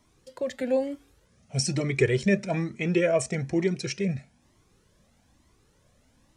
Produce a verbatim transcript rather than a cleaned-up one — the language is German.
Gut gelungen. Hast du damit gerechnet, am Ende auf dem Podium zu stehen?